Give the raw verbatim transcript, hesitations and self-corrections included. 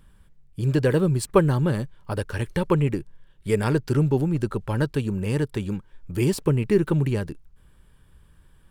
இந்த தடவ மிஸ் பண்ணாம அத கரெக்ட்டா பண்ணிடு. என்னால திரும்பவும் இதுக்கு பணத்தையும் நேரத்தையும் வேஸ்ட் பண்ணிட்டு இருக்க முடியாது.